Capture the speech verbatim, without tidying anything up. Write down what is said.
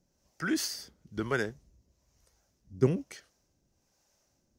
plus de monnaie. Donc,